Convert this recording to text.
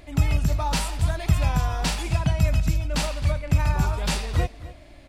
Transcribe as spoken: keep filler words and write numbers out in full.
And used about six hundred times. We got A M G in the motherfucking house.